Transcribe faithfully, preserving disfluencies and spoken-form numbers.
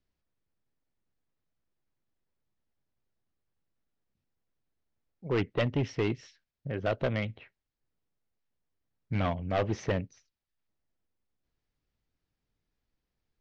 Oitenta e seis, exatamente. Não, novecentos.